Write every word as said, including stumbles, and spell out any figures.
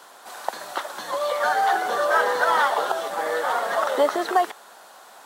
This is my